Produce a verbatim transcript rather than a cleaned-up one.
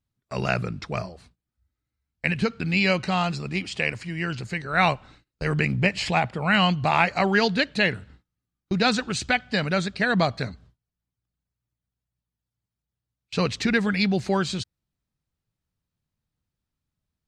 eleven, twelve. And it took the neocons and the deep state a few years to figure out they were being bitch slapped around by a real dictator who doesn't respect them and doesn't care about them. So it's two different evil forces.